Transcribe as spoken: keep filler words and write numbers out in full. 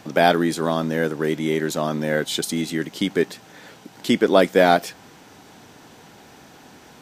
The batteries are on there, the radiator's on there. It's just easier to keep it keep it like that.